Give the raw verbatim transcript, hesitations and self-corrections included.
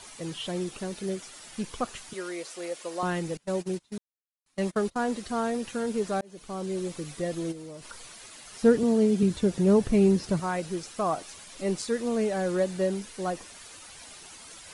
and shiny countenance, he plucked furiously at the line that held me to, and from time to time turned his eyes upon me with a deadly look. Certainly he took no pains to hide his thoughts, and certainly I read them like